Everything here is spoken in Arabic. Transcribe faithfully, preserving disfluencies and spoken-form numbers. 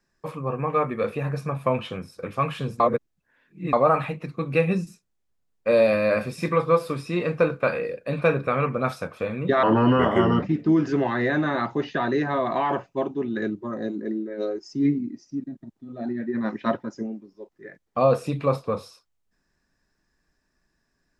في البرمجه بيبقى في حاجه اسمها فانكشنز. الفانكشنز دي عباره عن حته كود جاهز. آه، في السي بلس بلس والسي انت اللي بتع... انت اللي بتعمله بنفسك، فاهمني؟ يعني انا انا انا في تولز معينه اخش عليها اعرف برضو السي السي اللي انت بتقول عليها دي، انا مش عارف اسمهم بالظبط يعني. اه، سي بلس بلس.